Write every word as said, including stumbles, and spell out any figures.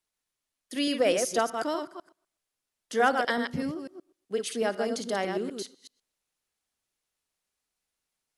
three-way stopcock, drug ampule, which we are going to dilute,